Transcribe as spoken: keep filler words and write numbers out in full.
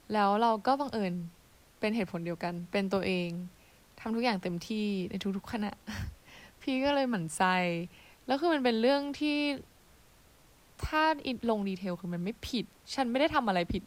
แล้วเราก็บังเอิญเป็นเหตุผลเดียวกันเป็นตัวเองทำทุกอย่างเต็มที่ในทุกๆขณะ พี่ก็เลยหมั่นใจแล้วคือมันเป็นเรื่องที่ถ้าลงดีเทลคือมันไม่ผิดฉันไม่ได้ทำอะไรผิด